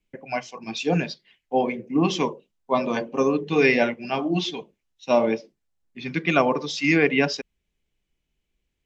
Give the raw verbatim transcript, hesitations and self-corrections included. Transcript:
como malformaciones o incluso cuando es producto de algún abuso, ¿sabes? Yo siento que el aborto sí debería ser